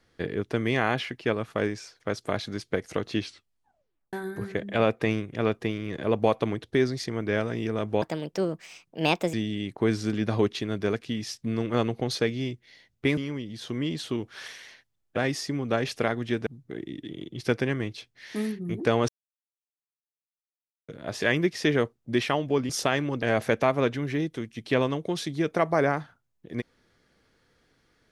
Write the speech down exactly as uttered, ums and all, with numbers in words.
É, eu também acho que ela faz, faz parte do espectro autista. Porque Ah, ela tem, ela tem, ela bota muito peso em cima dela e ela bota bota muito metas. e coisas ali da rotina dela que s- não, ela não consegue pensar e sumir isso, aí se mudar estraga o dia dela eh, instantaneamente. Uhum. Então, assim, ainda que seja deixar um bolinho sair, mudar, eh, afetava ela de um jeito de que ela não conseguia trabalhar